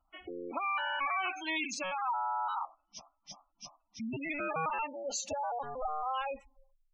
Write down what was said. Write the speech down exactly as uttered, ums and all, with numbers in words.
Lisa, you understand life?